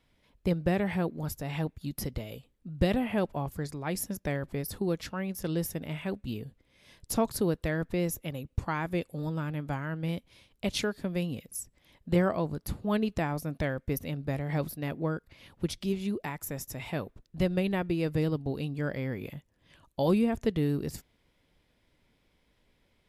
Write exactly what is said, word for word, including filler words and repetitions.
then BetterHelp wants to help you today. BetterHelp offers licensed therapists who are trained to listen and help you. Talk to a therapist in a private online environment at your convenience. There are over twenty thousand therapists in BetterHelp's network, which gives you access to help that may not be available in your area. All you have to do is